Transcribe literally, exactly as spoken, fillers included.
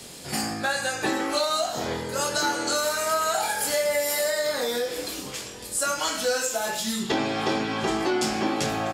Someone just like you.